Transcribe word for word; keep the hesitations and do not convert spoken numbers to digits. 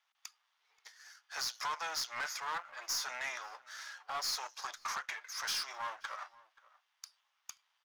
His brothers Mithra and Sunil also played cricket for Sri Lanka.